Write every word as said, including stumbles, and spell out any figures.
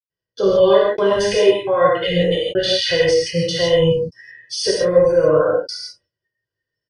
The large landscape park in the English taste contains several villas.